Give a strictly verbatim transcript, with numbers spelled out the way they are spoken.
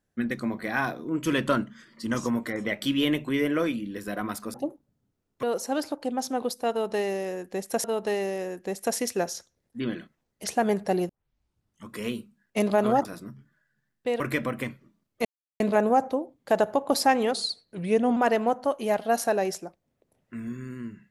Realmente como que, ah, un chuletón, sino como que de aquí viene, cuídenlo y les dará más cosas. Pero ¿sabes lo que más me ha gustado de, de estas, de, de estas islas? Dímelo. Es la mentalidad. Ok. En Vanuatu, Cosas, ¿no? pero ¿Por qué? ¿Por qué? en Vanuatu, cada pocos años viene un maremoto y arrasa la isla. Mm,